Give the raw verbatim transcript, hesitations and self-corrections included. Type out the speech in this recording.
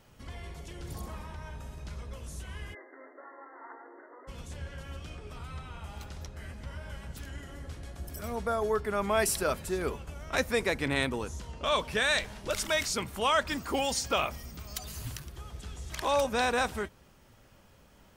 How about working on my stuff, too? I think I can handle it. Okay, let's make some flarkin' cool stuff. All that effort